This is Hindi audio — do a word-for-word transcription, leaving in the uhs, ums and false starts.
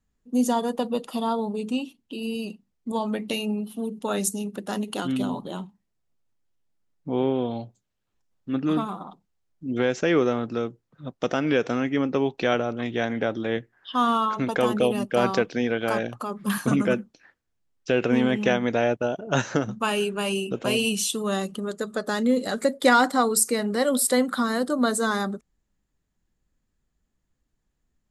इतनी ज्यादा तबीयत खराब हो गई थी कि वॉमिटिंग, फूड पॉइजनिंग, पता नहीं क्या क्या हो हम्म। गया। ओ, मतलब हाँ। वैसा ही होता है, मतलब अब पता नहीं रहता ना कि मतलब वो क्या डाल रहे हैं क्या नहीं डाल रहे। हाँ पता कब नहीं कब रहता। उनका चटनी रखा है, कब कब उनका चटनी में क्या हम्म। मिलाया था। वही वही पता वही नहीं। इशू है कि मतलब पता नहीं मतलब क्या था उसके अंदर, उस टाइम खाया तो मजा आया।